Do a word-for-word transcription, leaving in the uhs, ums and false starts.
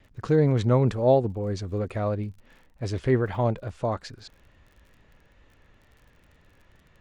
The clearing was known to all the boys of the locality as a favorite haunt of foxes.